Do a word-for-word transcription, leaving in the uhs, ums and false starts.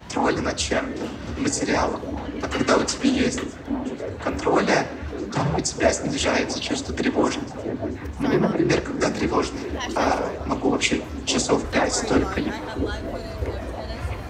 контроля над чем-то, материалом. А когда у тебя есть контроля, то у тебя снижается чувство тревожности. Мне, например, когда тревожно, а могу вообще часов пять только